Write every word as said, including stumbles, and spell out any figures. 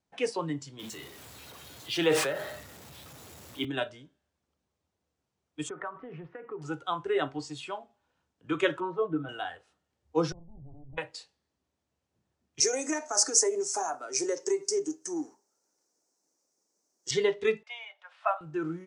son intimité. Je l'ai fait. Il me l'a dit. Monsieur Kanté, je sais que vous êtes entré en possession de quelques-uns de mes lives. Aujourd'hui, je regrette. Je regrette parce que c'est une femme. Je l'ai traitée de tout. Je l'ai traitée de femme de rue,